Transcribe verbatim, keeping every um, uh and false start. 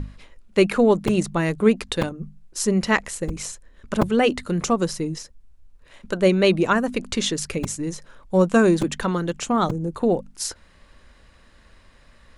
They called these by a Greek term, syntaxes, but of late controversies. But they may be either fictitious cases or those which come under trial in the courts.